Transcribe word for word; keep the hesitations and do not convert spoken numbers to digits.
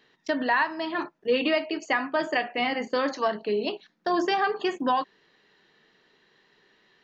जब लैब में हम रेडियो एक्टिव सैंपल्स रखते हैं रिसर्च वर्क के लिए, तो उसे हम किस बॉक्स